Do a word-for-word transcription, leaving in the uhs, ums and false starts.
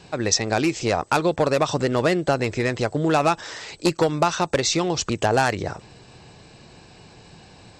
en Galicia, algo por debajo de noventa de incidencia acumulada y con baja presión hospitalaria.